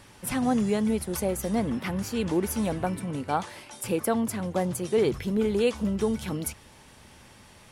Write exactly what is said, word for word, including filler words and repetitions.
상원위원회 조사에서는 당시 모리슨 연방 총리가 재정장관직을 비밀리에 공동 겸직